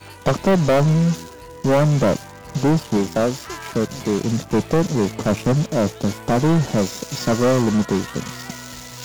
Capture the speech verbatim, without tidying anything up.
Doctor Bong warned that these results should be interpreted with caution as the study has several limitations.